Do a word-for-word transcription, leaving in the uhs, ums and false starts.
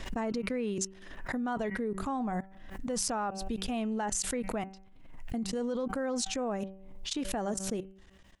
By degrees, her mother grew calmer, the sobs became less frequent, and to the little girl's joy, she fell asleep.